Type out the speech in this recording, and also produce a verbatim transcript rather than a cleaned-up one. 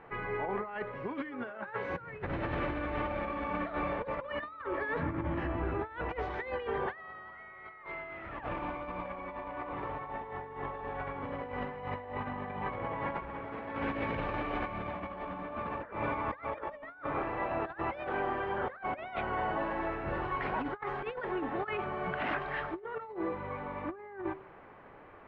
All right, who's in there? I'm sorry. What's going on? Uh, I'm just dreaming.